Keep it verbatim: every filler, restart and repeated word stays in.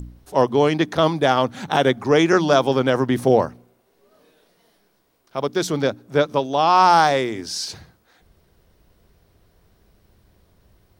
are going to come down at a greater level than ever before. How about this one? The, the, the lies